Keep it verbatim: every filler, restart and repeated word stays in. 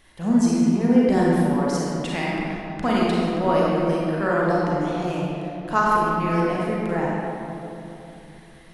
"Don't seem nearly done for," said the tramp, pointing to the boy who lay curled up in the hay, coughing nearly every breath.